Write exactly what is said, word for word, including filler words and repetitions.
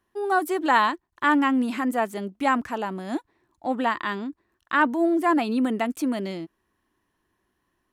फुंआव जेब्ला आं आंनि हान्जाजों ब्याम खालामो, अब्ला आं आबुं जानायनि मोन्दांथि मोनो।